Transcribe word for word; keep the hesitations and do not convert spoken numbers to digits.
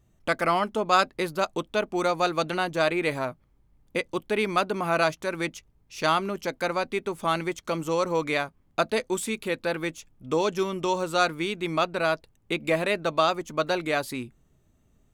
ਟਕਰਾਉਣ ਤੋਂ ਬਾਅਦ ਇਸ ਦਾ ਉੱਤਰ ਪੂਰਬ ਵੱਲ ਵਧਣਾ ਜਾਰੀ ਰਿਹਾ। ਇਹ ਉੱਤਰੀ ਮੱਧ ਮਹਾਰਾਸ਼ਟਰ ਵਿੱਚ ਸ਼ਾਮ ਨੂੰ ਚੱਕਰਵਾਤੀ ਤੂਫਾਨ ਵਿੱਚ ਕਮਜ਼ੋਰ ਹੋ ਗਿਆ ਅਤੇ ਉਸੀ ਖੇਤਰ ਵਿੱਚ ਦੋ ਜੂਨ ਦੋ ਹਜ਼ਾਰ ਵੀਹ ਦੀ ਮੱਧ ਰਾਤ ਇੱਕ ਗਹਿਰੇ ਦਬਾਅ ਵਿੱਚ ਬਦਲ ਗਿਆ ਸੀ।